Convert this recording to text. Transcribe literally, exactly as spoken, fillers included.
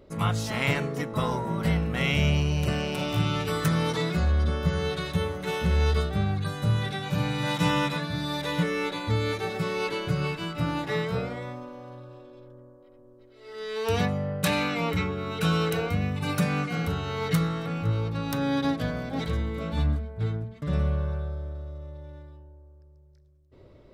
my shanty boat and me.